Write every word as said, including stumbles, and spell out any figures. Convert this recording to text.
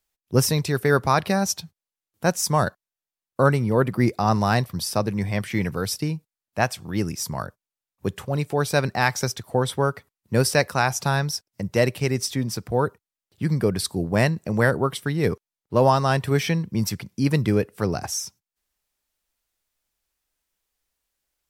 Listening to your favorite podcast? That's smart. Earning your degree online from Southern New Hampshire University? That's really smart. With twenty-four seven access to coursework, no set class times, and dedicated student support, you can go to school when and where it works for you. Low online tuition means you can even do it for less.